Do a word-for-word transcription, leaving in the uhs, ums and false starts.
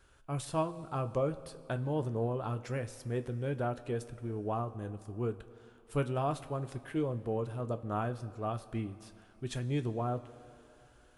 Our song, our boat, and more than all, our dress made them no doubt guess that we were wild men of the wood, for at last one of the crew on board held up knives and glass beads, which I knew the wild